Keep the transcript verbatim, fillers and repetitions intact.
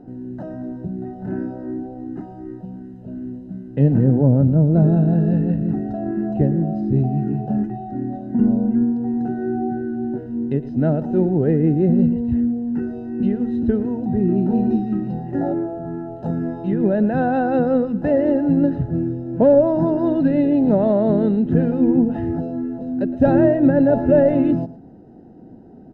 Anyone alive can see it's not the way it used to be. You and I've been holding on to a time and a place